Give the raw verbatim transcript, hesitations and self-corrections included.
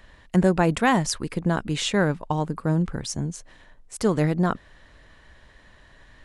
and though by dress we could not be sure of all the grown persons, still there had not